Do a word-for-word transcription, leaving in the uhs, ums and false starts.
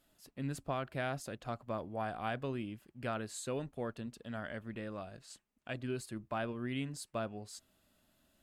In this podcast, I talk about why I believe God is so important in our everyday lives. I do this through Bible readings, Bibles,